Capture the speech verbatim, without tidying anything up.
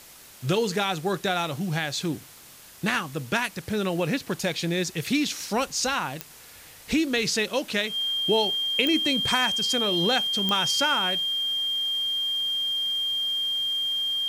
those guys worked that out of who has who. Now, the back, depending on what his protection is, if he's front side, he may say, okay, well, anything past the center left to my side,